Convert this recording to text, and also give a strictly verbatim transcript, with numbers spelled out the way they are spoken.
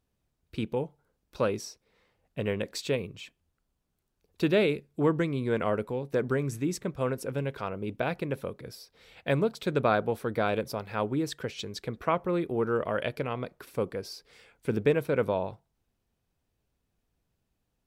people, place, and an exchange. Today, we're bringing you an article that brings these components of an economy back into focus and looks to the Bible for guidance on how we as Christians can properly order our economic focus for the benefit of all.